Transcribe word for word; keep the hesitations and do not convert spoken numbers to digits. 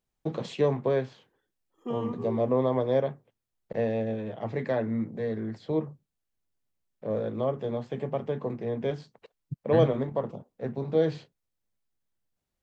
educación, pues, o llamarlo de una manera, eh, África del, del Sur o del Norte, no sé qué parte del continente es, pero bueno, no importa. El punto es